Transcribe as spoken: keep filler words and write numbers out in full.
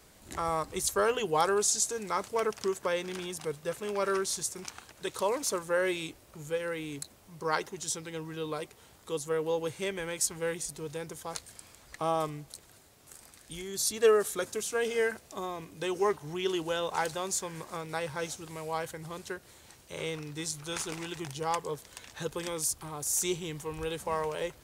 Um, it's fairly water resistant, not waterproof by any means, but definitely water resistant. The colors are very, very bright, which is something I really like. Goes very well with him. It makes him very easy to identify. Um, you see the reflectors right here. Um, they work really well. I've done some uh, night hikes with my wife and Hunter, and this does a really good job of helping us uh, see him from really far away.